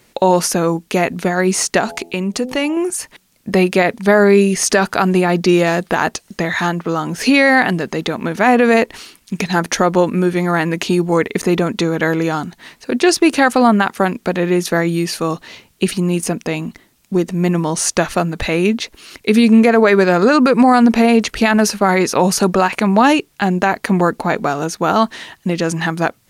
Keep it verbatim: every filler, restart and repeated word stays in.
also get very stuck into things. They get very stuck on the idea that their hand belongs here and that they don't move out of it. You can have trouble moving around the keyboard if they don't do it early on. So just be careful on that front, but it is very useful if you need something with minimal stuff on the page. If you can get away with a little bit more on the page, Piano Safari is also black and white, and that can work quite well as well. And it doesn't have that